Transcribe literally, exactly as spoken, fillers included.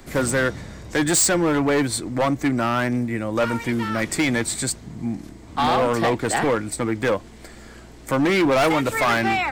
because they're they're just similar to waves one through nine, you know, eleven through nineteen. It's just more locust horde. It's no big deal. For me, what I wanted to find